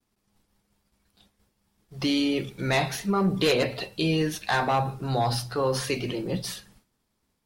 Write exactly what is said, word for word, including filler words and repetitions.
The maximum depth is above Moscow city limits.